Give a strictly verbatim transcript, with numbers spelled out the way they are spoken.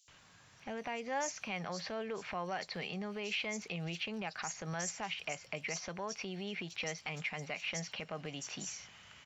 Advertisers can also look forward to innovations in reaching their customers such as addressable T V features and transactions capabilities.